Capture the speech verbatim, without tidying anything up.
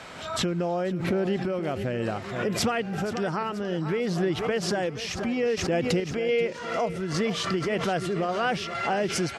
zu neun für die Bürgerfelder. Im zweiten Viertel Hameln wesentlich besser im Spiel. Der T B offensichtlich etwas überrascht, als es